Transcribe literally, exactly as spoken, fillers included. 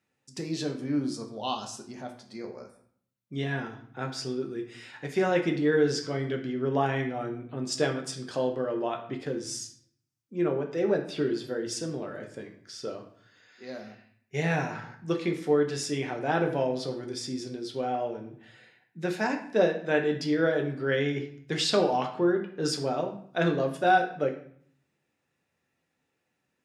deja vus of loss that you have to deal with. Yeah, absolutely. I feel like Adira is going to be relying on on Stamets and Culber a lot because, you know, what they went through is very similar, I think. So yeah. Yeah. Looking forward to seeing how that evolves over the season as well. And the fact that that Adira and Gray, they're so awkward as well. I love that. Like,